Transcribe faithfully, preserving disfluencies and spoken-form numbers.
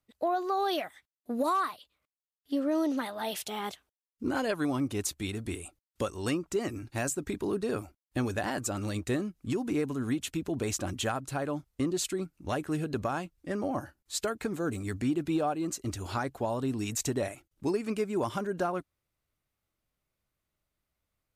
or a lawyer. Why? You ruined my life, Dad. Not everyone gets B two B, but LinkedIn has the people who do. And with ads on LinkedIn, you'll be able to reach people based on job title, industry, likelihood to buy, and more. Start converting your B two B audience into high-quality leads today. We'll even give you a one hundred dollars